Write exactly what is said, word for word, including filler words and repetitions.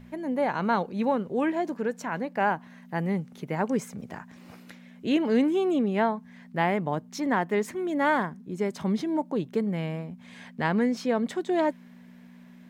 했는데 아마 이번 올해도 그렇지 않을까라는 기대하고 있습니다. 임은희 님이요. 나의 멋진 아들 승민아, 이제 점심 먹고 있겠네. 남은 시험 초조해